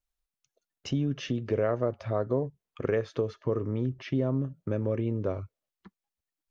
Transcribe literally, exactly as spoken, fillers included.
Tiu ĉi grava tago restos por mi ĉiam memorinda.